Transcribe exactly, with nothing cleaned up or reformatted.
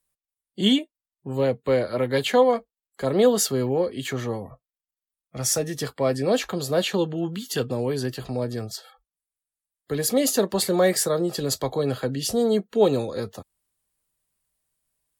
И В П Рогачева кормила своего и чужого. Рассадить их по одиночкам значило бы убить одного из этих младенцев. Полицмейстер после моих сравнительно спокойных объяснений понял это.